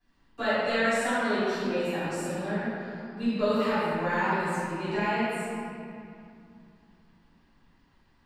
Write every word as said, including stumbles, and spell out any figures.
but there are some really key ways that we're similar. We both have ravenous vegan diets.